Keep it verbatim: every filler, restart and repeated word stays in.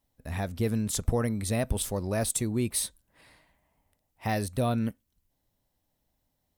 have given supporting examples for the last two weeks, has done